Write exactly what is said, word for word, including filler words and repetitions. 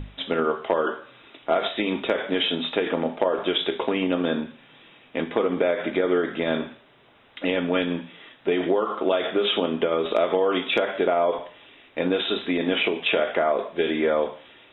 transmitter apart. I've seen technicians take them apart just to clean them and, and put them back together again. And when they work like this one does, I've already checked it out, and this is the initial checkout video.